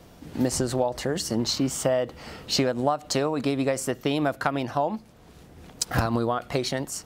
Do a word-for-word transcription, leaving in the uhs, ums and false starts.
Missus Walters, and she said she would love to. We gave you guys the theme of coming home. Um, we want patients